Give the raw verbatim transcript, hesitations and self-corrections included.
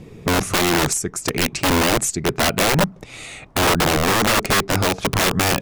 roughly six to eighteen months to get that done. And we're going to relocate the health department